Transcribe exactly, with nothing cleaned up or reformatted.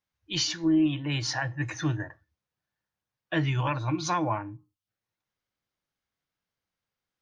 Iswi i yella yesɛa deg tudert ad yuɣal d amẓawan.